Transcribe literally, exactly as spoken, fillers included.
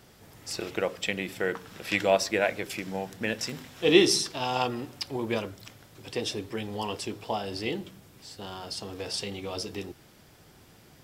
So a good opportunity for a few guys to get out, get a few more minutes in. It is. Um, we'll be able to potentially bring one or two players in. Uh, some of our senior guys that didn't